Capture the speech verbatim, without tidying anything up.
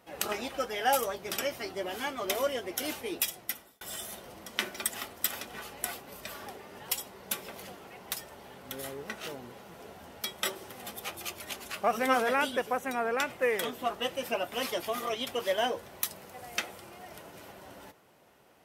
Rollitos de helado, hay de fresa, hay de banano, de Oreo, de crispy. Pasen adelante, pasen adelante. Son sorbetes a la plancha, son rollitos de helado.